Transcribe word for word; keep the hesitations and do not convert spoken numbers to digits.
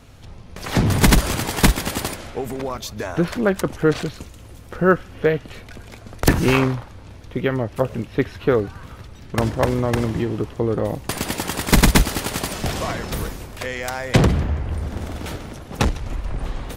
Overwatch down. This is like the perfect, perfect game to get my fucking six kills, but I'm probably not gonna be able to pull it off. Fire break. A I A.